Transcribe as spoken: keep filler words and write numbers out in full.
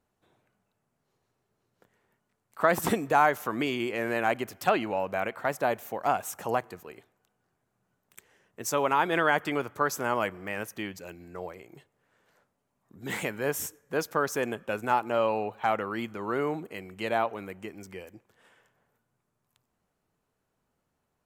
Christ didn't die for me, and then I get to tell you all about it. Christ died for us collectively. And so when I'm interacting with a person, I'm like, man, this dude's annoying. Man, this this person does not know how to read the room and get out when the getting's good.